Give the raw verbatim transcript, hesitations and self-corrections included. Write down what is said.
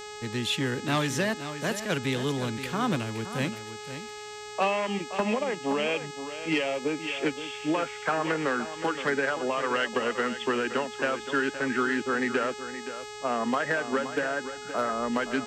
this year. Now, is that, now, is that's that, got to be a little uncommon, a little I would think. Um, from what I've read, yeah, it's, it's less common, or fortunately they have a lot of RAGBRAI events where they don't have serious injuries or any deaths. Um, I had read that. Um, I did